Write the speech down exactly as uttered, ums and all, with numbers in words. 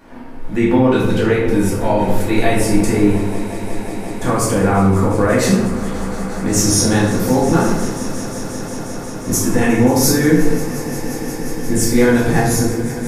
The board of the directors of the A C T Torres Strait Island Corporation, Missus Samantha Faulkner, Mister Danny Morsu, Miz Fiona Patterson,